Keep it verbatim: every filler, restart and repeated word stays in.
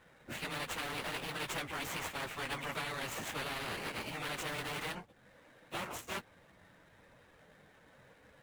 humanitarian, uh, even a temporary ceasefire for a number of hours as well, uh, humanitarian aid in. That's the